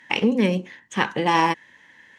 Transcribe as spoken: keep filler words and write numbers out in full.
bản này, hoặc là